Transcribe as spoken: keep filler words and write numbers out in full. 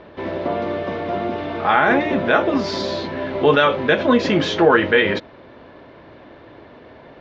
I, that was, well, that definitely seems story-based.